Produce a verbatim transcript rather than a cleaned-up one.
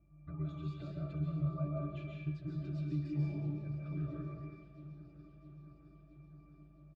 I was just starting to learn the language. It's good to speak slowly and clearly.